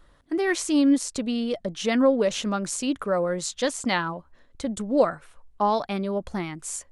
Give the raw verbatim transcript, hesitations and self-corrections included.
and there seems to be a general wish among seed growers just now to dwarf all annual plants.